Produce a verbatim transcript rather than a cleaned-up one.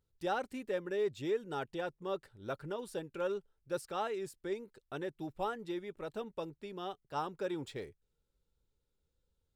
ત્યારથી તેમણે જેલ નાટ્યાત્મક 'Lucknow central', 'the sky is pink' અને 'તૂફાન' જેવી પ્રથમ પંક્તિમાં કામ કર્યું છે.